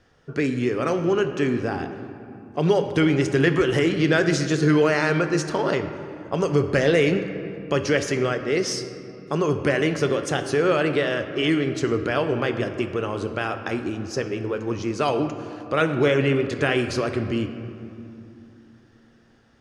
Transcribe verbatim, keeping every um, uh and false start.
Be you, and I want to do that. I'm not doing this deliberately, you know, this is just who I am at this time. I'm not rebelling by dressing like this. I'm not rebelling because I've got a tattoo. I didn't get an earring to rebel, or maybe I did when I was about eighteen, seventeen, or whatever it was years old, but I don't wear an earring today so I can be